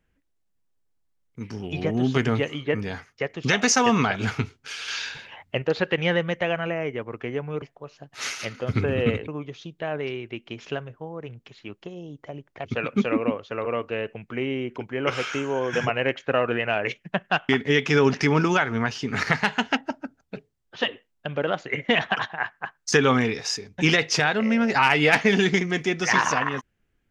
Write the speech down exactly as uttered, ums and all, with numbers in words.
Y ya, tú, Uh, y pero ya, y ya, ya. ya tú Ya sabes, ya empezamos tú mal. sabes. Entonces tenía de meta ganarle a ella porque ella es muy riscosa. Entonces, orgullosita de, de que es la mejor en que sí, ok, y tal y tal. Se, lo- se logró, se logró que cumplí, cumplí el objetivo de manera extraordinaria. Ella quedó último lugar, me imagino. Sí, en verdad sí. Se lo merece. Y la echaron, me imagino. Eh, Ah, ya, metiendo cizaña. ah,